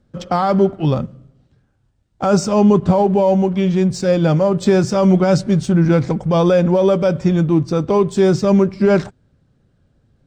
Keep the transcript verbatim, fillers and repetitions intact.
çabuk ulan. Asa mu tauba mu gijin selam. Au çesa mu gaspit sürücet kubalen. Valla batini tutsa. Tau çesa mu cüet